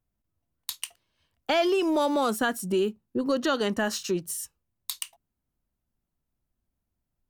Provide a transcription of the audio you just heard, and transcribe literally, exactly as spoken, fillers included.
Early momo on Saturday, we go jog enter street.